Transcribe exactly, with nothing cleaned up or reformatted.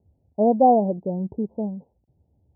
Arabella had gained two things.